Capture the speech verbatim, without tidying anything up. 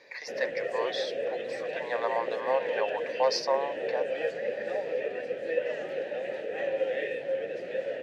Christelle Dubos pour soutenir l'amendement numéro trois cent quatre.